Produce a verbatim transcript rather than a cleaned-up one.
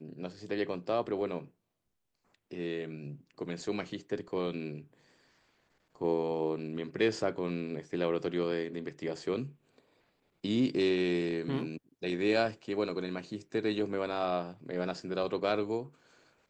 no sé si te había contado, pero bueno, eh, comencé un magíster con, con mi empresa, con este laboratorio de, de investigación. Y ¿Mm? eh, la idea es que, bueno, con el magíster ellos me van a, me van a ascender a otro cargo